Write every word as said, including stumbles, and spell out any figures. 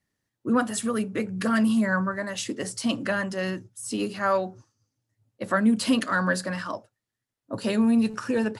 we want this really big gun here, and we're going to shoot this tank gun to see how, if our new tank armor is going to help. Okay, we need to clear the